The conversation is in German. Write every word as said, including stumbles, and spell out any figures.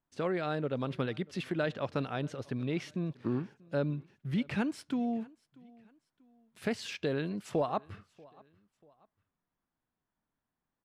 Story ein oder manchmal ergibt sich vielleicht auch dann eins aus dem nächsten. Mhm. Ähm, wie kannst du feststellen vorab,